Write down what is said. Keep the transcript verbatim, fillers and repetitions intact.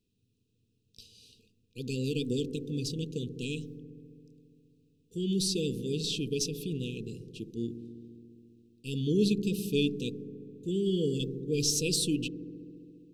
A galera agora está começando a cantar como se a voz estivesse afinada. Tipo, a música feita com o excesso de